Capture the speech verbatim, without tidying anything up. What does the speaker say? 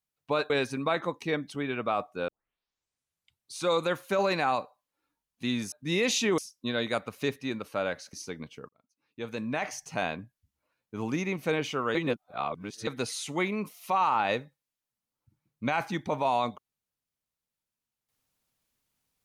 But and Michael Kim tweeted about this. So they're filling out these. The issue is, you know, you got the fifty and the FedEx signature events. You have the next ten, the leading finisher rating. You have the swing five, Matthew Pavon.